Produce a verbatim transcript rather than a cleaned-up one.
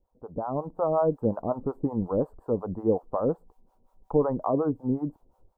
the downsides and unforeseen risks of a deal first, putting others' needs